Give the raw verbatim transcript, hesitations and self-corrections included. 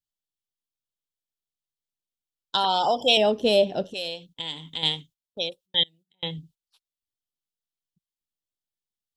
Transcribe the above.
อ๋อโอเคโอเคโอเคอ่าอ่าเคสนั้นอ่า